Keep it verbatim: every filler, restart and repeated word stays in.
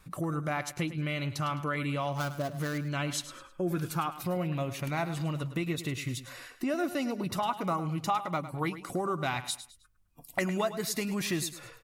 quarterbacks, Peyton Manning, Tom Brady, all have that very nice over-the-top throwing motion. That is one of the biggest issues. The other thing that we talk about when we talk about great quarterbacks and what distinguishes